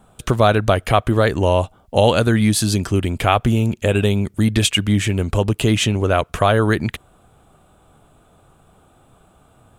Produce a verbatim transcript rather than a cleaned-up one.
provided by copyright law. All other uses, including copying, editing, redistribution, and publication without prior written